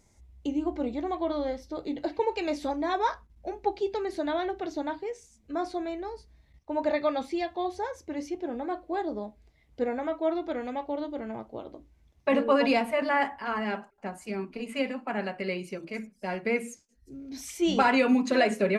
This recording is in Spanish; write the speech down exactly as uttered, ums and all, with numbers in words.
Y digo, pero yo no me acuerdo de esto. Y es como que me sonaba, un poquito me sonaban los personajes, más o menos. Como que reconocía cosas, pero sí, pero no me acuerdo. Pero no me acuerdo, pero no me acuerdo, pero no me acuerdo. Pero Digo, podría ser la adaptación que hicieron para la televisión, que tal vez sí. varió mucho la historia,